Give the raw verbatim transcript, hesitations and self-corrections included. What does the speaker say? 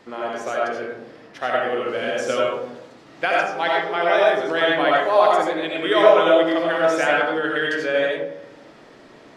and I decide to try to go to bed. So that's my, my life is ran by clocks, and, and we all know we come here on Sabbath, we're here today.